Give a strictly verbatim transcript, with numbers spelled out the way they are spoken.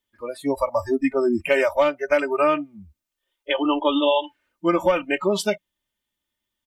El Colegio Farmacéutico de Vizcaya. Juan, ¿qué tal, Egunon? Egunon, Koldo. Bueno, Juan, me consta